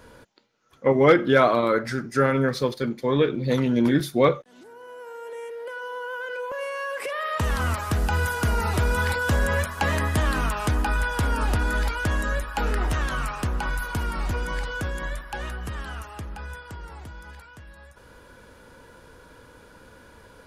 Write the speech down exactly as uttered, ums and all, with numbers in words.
Oh, what? Yeah, uh, dr drowning ourselves in the toilet and hanging a noose? What?